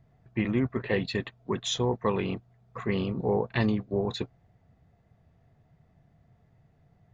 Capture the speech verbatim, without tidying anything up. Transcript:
be lubricated with Sorbolene cream or any water